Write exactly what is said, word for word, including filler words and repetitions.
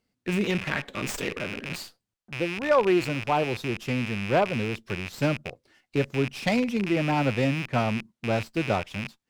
is the impact on state revenues. The real reason why we'll see a change in revenue is pretty simple. If we're changing the amount of income less deductions,